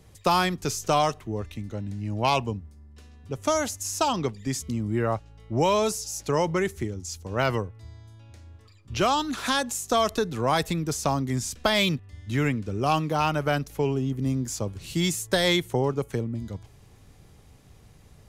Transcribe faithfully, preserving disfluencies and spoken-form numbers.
time to start working on a new album. The first song of this new era was Strawberry Fields Forever. John had started writing the song in Spain during the long, uneventful evenings of his stay for the filming of